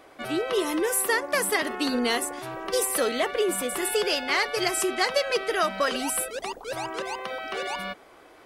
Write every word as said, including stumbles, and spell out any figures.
Vivian, no santas sardinas. Y soy la princesa Sirena de la ciudad de Metrópolis.